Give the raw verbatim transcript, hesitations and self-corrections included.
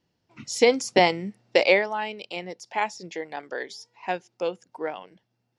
Since then, the airline and its passenger numbers have both grown.